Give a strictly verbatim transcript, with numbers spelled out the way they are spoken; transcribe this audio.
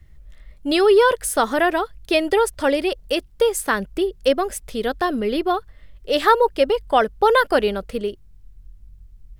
New York ସହରର କେନ୍ଦ୍ରସ୍ଥଳୀରେ ଏତେ ଶାନ୍ତି ଏବଂ ସ୍ଥିରତା ମିଳିବ, ଏହା ମୁଁ କେବେ କଳ୍ପନା କରି ନଥିଲି।